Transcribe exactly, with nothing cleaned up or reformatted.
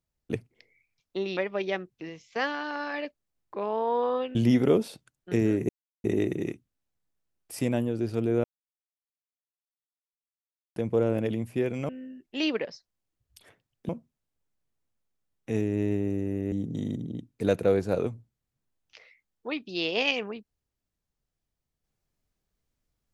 Vale. A ver, voy a empezar con... Libros, Ujú. eh, eh, Cien años de soledad, Temporada en el infierno, Mm, Libros. ¿no? Eh, y El atravesado. Muy bien, muy